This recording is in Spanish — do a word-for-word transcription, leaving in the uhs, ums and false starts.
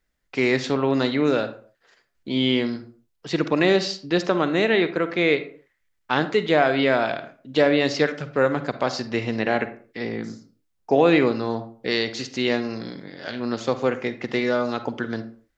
que es solo una ayuda. Y si lo pones de esta manera, yo creo que antes ya había, ya habían ciertos programas capaces de generar eh, código, ¿no? Eh, existían algunos software que, que te ayudaban a complementar.